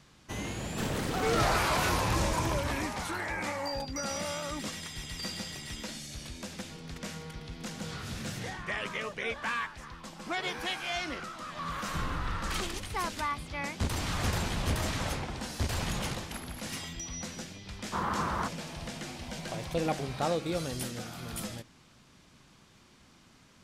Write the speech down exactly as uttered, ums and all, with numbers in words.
Go, go, beatbox! Ready, take aim it! Pizza Blaster! Esto del apuntado, tío, me... me, me...